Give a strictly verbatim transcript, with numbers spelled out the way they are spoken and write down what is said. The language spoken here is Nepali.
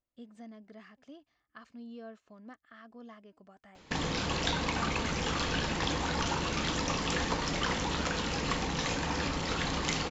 एकजना ग्राहकले आफ्नो इयरफोनमा आगो लागेको बताए।